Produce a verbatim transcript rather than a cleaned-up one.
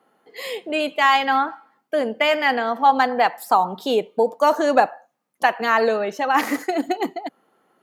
ดีใจเนาะตื่นเต้นอะเนาะพอมันแบบสองขีดปุ๊บก็คือแบบจัดงานเลยใช่ป่ะ